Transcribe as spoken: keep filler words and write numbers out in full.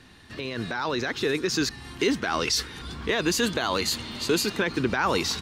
and Bally's. Actually, I think this is, is Bally's. Yeah, this is Bally's. So this is connected to Bally's.